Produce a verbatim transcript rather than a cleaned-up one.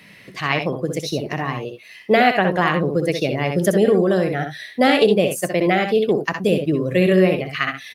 ท้ายของคุณจะเขียนอะไรหน้ากลางๆของคุณจะเขียนอะไรคุณจะไม่รู้เลยนะหน้า Index จะเป็นหน้าที่ถูกอัปเดตอยู่เรื่อยๆนะคะ